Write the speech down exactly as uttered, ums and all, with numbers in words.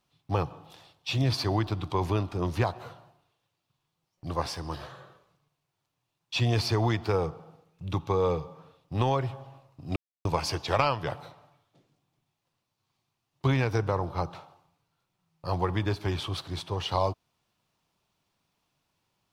Mă, cine se uită după vânt în veac nu va semăna. Cine se uită după nori nu va secera în veac. Pâinea trebuie aruncată. Am vorbit despre Iisus Hristos și alt